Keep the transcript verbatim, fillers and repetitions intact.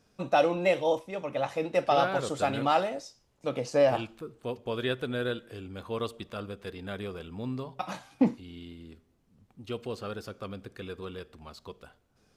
montar un negocio porque la gente paga claro, por sus tener, animales, lo que sea. El, po- podría tener el, el mejor hospital veterinario del mundo y yo puedo saber exactamente qué le duele a tu mascota.